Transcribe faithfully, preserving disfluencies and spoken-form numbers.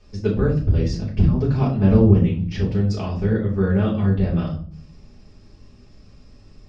is the birthplace of Caldecott Medal-winning children's author Verna Aardema.